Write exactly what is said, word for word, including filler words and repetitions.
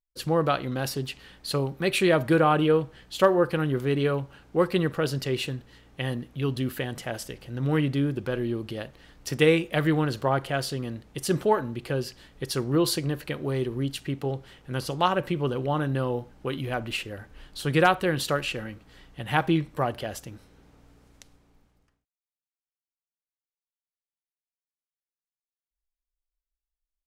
It's more about your message. So make sure you have good audio, start working on your video, work in your presentation, and you'll do fantastic. And the more you do, the better you'll get. Today, everyone is broadcasting, and it's important because it's a real significant way to reach people. And there's a lot of people that want to know what you have to share. So get out there and start sharing. And happy broadcasting.